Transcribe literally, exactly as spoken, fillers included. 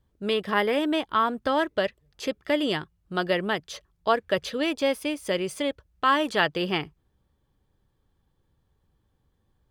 मेघालय में आम तौर पर छिपकलियाँ, मगरमच्छ और कछुए जैसे सरीसृप पाए जाते हैं।